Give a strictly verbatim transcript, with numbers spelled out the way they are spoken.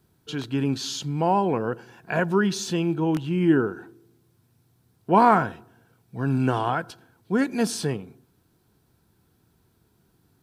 is getting smaller every single year. Why? We're not witnessing.